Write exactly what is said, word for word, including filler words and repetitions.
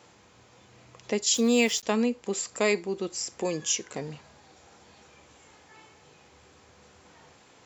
точнее штаны пускай будут с пончиками